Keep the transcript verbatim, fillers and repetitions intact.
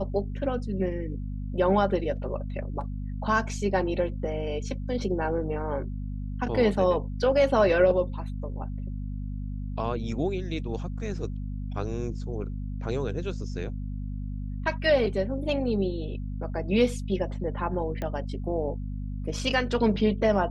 꼭 틀어주는 영화들이었던 것 같아요. 막 과학 시간 이럴 때 십 분씩 남으면 어, 네네. 학교에서 쪼개서 여러 번 봤었던 것 같아요. 아, 이천십이도 학교에서 방송을, 방영을 해줬었어요? 학교에 이제 선생님이 약간 유에스비 같은 데 담아 오셔가지고 그 시간 조금 빌 때마다